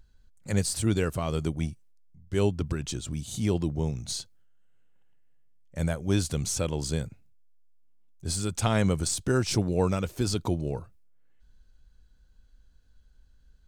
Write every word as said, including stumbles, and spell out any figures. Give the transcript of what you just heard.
And it's through there, Father, that we build the bridges, we heal the wounds, and that wisdom settles in. This is a time of a spiritual war, not a physical war.